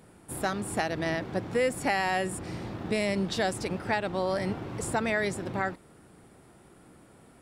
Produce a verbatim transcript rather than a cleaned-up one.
Some sediment, but this has been just incredible in some areas of the park.